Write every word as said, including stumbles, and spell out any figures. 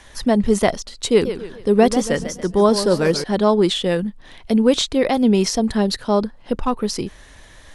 This man possessed, too, the reticence the Bolsovers had always shown, and which their enemies sometimes called hypocrisy.